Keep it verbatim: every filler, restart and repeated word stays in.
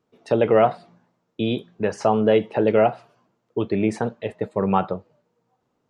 Telegraph y The Sunday Telegraph utilizan este formato.